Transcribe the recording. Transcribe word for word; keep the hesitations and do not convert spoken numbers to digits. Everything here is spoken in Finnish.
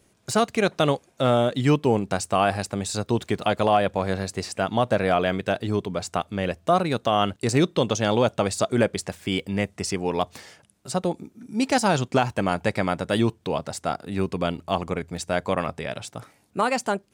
Sä oot kirjoittanut ö, jutun tästä aiheesta, missä sä tutkit aika laajapohjaisesti sitä materiaalia, mitä YouTubesta meille tarjotaan. Ja se juttu on tosiaan luettavissa yle piste fi nettisivuilla. Satu, mikä sai sut lähtemään tekemään tätä juttua tästä YouTuben algoritmista ja koronatiedosta? Mä oikeastaan